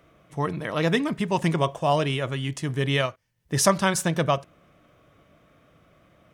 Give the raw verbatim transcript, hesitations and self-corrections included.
important there. Like, I think when people think about quality of a YouTube video, they sometimes think about